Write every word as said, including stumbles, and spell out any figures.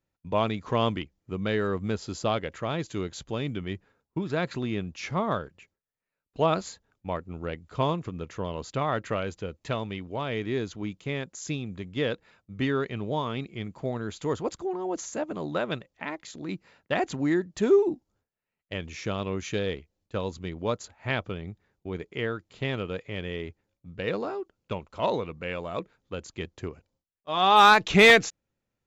Bonnie Crombie, the mayor of Mississauga, tries to explain to me who's actually in charge. Plus, Martin Regg-Cohn from the Toronto Star tries to tell me why it is we can't seem to get beer and wine in corner stores. What's going on with seven eleven? Actually, that's weird too. And Sean O'Shea tells me what's happening with Air Canada and a bailout? Don't call it a bailout. Let's get to it. Oh, I can't